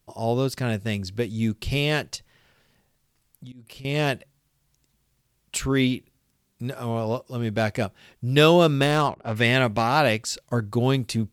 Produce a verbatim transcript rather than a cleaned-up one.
all those kind of things. But you can't, you can't treat, no, well, let me back up. No amount of antibiotics are going to